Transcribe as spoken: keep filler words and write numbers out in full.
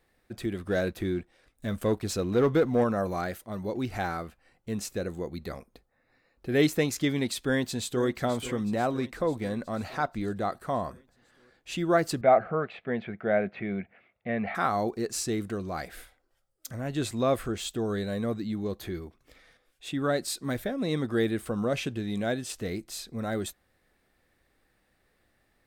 attitude of gratitude and focus a little bit more in our life on what we have instead of what we don't. Today's Thanksgiving experience and story comes from Natalie Kogan on happier dot com. She writes about her experience with gratitude and how it saved her life. And I just love her story, and I know that you will too. She writes, "My family immigrated from Russia to the United States when I was